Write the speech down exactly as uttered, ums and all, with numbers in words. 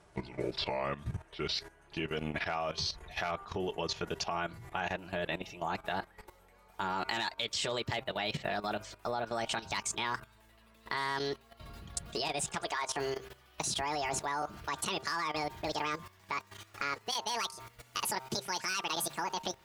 of all time. Just given how how cool it was for the time, I hadn't heard anything like that. Um, and it surely paved the way for a lot of a lot of electronic acts now. Um, but yeah, there's a couple of guys from Australia as well, like Tame Impala, really really get around. But um, they're they're like a sort of Pink Floyd hybrid, I guess you call it. They're pretty